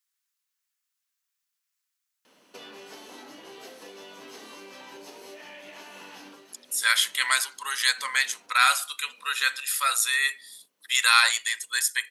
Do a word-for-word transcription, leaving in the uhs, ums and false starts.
Você acha que é mais um projeto a médio prazo do que um projeto de fazer virar aí dentro da expectativa?